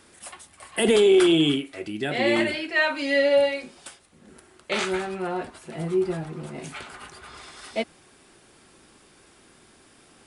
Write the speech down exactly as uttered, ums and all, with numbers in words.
Eddie! Eddie W. Eddie W. Everyone likes Eddie W.